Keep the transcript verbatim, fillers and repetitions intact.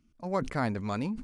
What kind of money?